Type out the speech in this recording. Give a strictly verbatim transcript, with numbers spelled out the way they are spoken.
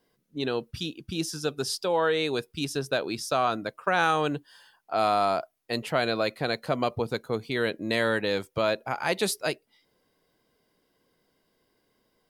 you know, p- pieces of the story with pieces that we saw in The Crown, uh, and trying to like kind of come up with a coherent narrative. But I, I just like,